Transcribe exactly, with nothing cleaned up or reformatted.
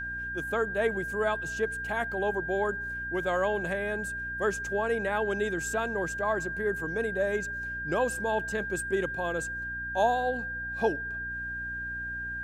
The third day we threw out the ship's tackle overboard with our own hands. Verse twenty, now when neither sun nor stars appeared for many days, no small tempest beat upon us, all hope